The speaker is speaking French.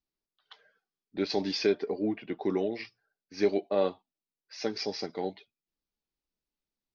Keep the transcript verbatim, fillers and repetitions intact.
deux cent dix-sept route de Collonges, zéro un, cinq cent cinquante